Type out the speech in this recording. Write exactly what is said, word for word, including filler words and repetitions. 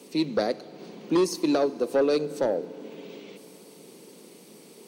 feedback, please fill out the following form.